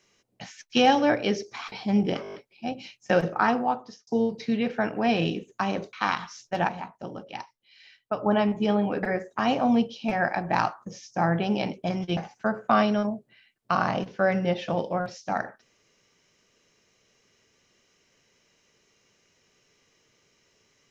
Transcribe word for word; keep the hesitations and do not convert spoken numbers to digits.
A scalar is dependent, okay? So if I walk to school two different ways, I have paths that I have to look at. But when I'm dealing with vectors, I only care about the starting and ending for final, I for initial or start.